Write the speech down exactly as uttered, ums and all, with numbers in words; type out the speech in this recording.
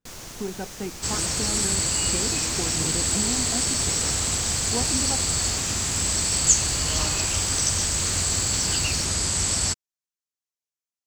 who is Upstate Park Failure Data Coordinator and Educator. Welcome to the